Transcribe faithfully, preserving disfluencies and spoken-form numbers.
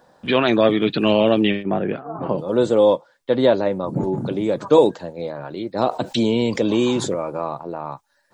ပြောနိုင်သွားပြီလို့ကျွန်တော်တော့မြင်ပါတယ်ဗျဟုတ်လို့ဆိုတော့တတိယလိုင်းမှာကိုကလေးကတော်တော်ခံခဲ့ရတာလေဒါအပြင်ကလေးဆိုတာကဟလာ